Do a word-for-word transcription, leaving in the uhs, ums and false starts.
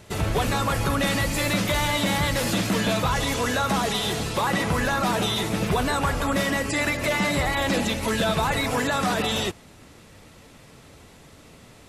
ஒன்ன மட்டும் நினைச்சிருக்கேன் என் நெஞ்சுக்குள்ள வாடி உள்ள வாடி வாடி உள்ள வாடி ஒன்ன மட்டும் நினைச்சிருக்கேன் என் நெஞ்சுக்குள்ள வாடி உள்ள வாடி